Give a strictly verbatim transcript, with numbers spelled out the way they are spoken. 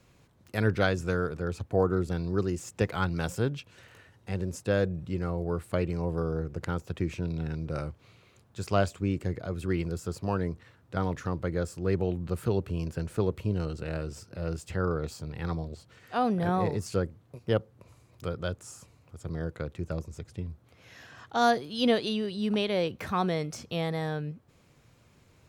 energize their, their supporters and really stick on message. And instead, you know, we're fighting over the Constitution. And uh, just last week, I, I was reading this this morning, Donald Trump, I guess, labeled the Philippines and Filipinos as as terrorists and animals. Oh, no. And it's like, yep, that, that's that's America two thousand sixteen. Uh, you know, you, you made a comment, and um,